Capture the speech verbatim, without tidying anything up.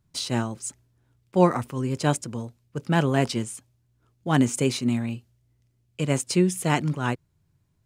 Shelves. Four are fully adjustable with metal edges. One is stationary. It has two satin glide